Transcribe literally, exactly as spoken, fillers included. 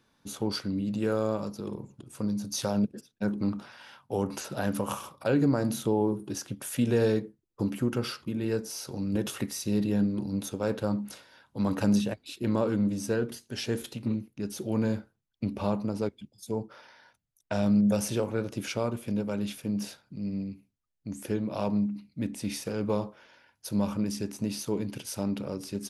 Social Media, also von den sozialen Netzwerken und einfach allgemein so, es gibt viele Computerspiele jetzt und Netflix-Serien und so weiter und man kann sich eigentlich immer irgendwie selbst beschäftigen, jetzt ohne einen Partner, sag ich mal so. Ähm, was ich auch relativ schade finde, weil ich finde, ein, ein Filmabend mit sich selber zu machen, ist jetzt nicht so interessant als jetzt